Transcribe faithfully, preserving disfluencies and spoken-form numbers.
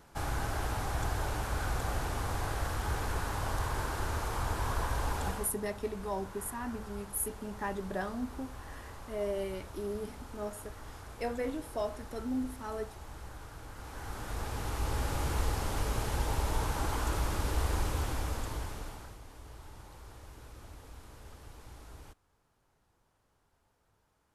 Receber aquele golpe, sabe? De se pintar de branco. É, e, nossa, eu vejo foto e todo mundo fala que